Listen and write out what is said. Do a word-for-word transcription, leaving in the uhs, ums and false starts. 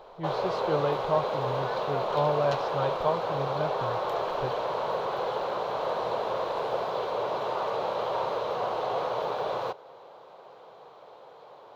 Your sister late talking to Mister all last night, talking of nothing, but